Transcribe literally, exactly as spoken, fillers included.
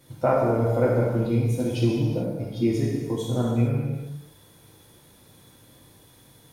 Dotata della fredda accoglienza ricevuta e chiese che fossero almeno